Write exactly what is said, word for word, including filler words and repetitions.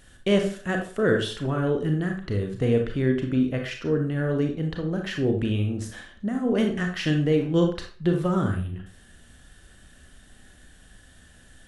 If, at first, while inactive, they appeared to be extraordinarily intellectual beings, now in action they looked divine.